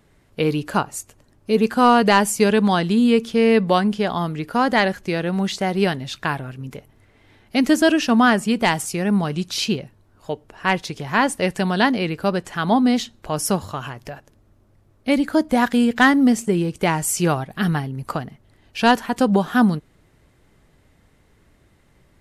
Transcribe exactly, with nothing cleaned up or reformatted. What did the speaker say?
اریکاست. اریکا دستیار مالیه که بانک آمریکا در اختیار مشتریانش قرار میده. انتظار شما از یه دستیار مالی چیه؟ خب هرچی که هست احتمالاً اریکا به تمامش پاسخ خواهد داد. اریکا دقیقاً مثل یک دستیار عمل میکنه. شاید حتی با همون